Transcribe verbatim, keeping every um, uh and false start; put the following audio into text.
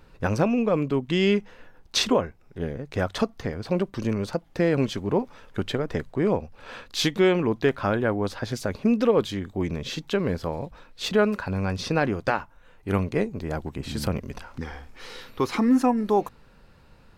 양상문 감독이 칠월 예, 계약 첫 해 성적 부진으로 사퇴 형식으로 교체가 됐고요. 지금 롯데 가을 야구가 사실상 힘들어지고 있는 시점에서 실현 가능한 시나리오다. 이런 게 이제 야구계의 시선입니다. 네. 또 삼성도